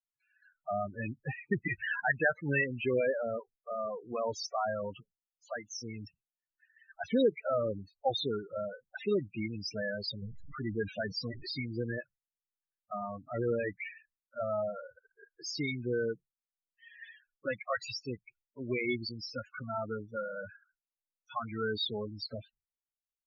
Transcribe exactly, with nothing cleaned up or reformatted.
Um, and I definitely enjoy uh, uh, well-styled fight scenes. I feel like um, also uh, I feel like Demon Slayer has some pretty good fight scenes in it. Um, I really like uh, seeing the like artistic waves and stuff come out of uh, Tanjiro's sword and stuff.